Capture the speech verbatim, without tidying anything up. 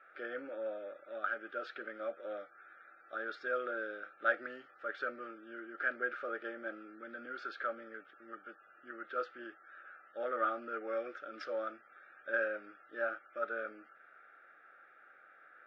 game, or, or have you just given up, or are you still uh, like me, for example, you, you can't wait for the game, and when the news is coming, you, you, would, be, you would just be all around the world and so on. Um, yeah, but um,